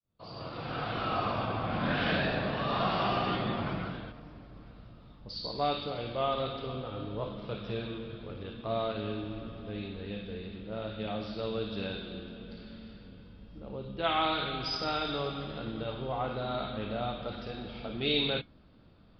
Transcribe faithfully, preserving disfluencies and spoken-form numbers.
الصلاة عبارة عن وقفة ولقاء بين يدي الله عز وجل. لو ادعى إنسان أنه على علاقة حميمة